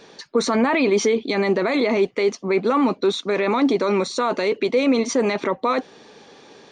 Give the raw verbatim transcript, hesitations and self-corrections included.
Kus on närilisi ja nende väljaheiteid, võib lammutus- või remonditolmust saada epideemilise nefropaati